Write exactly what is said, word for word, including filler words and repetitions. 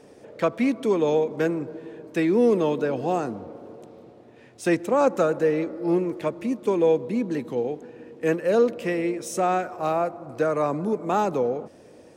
Capítulo veintiuno de Juan. Se trata de un capítulo bíblico en el que se ha derramado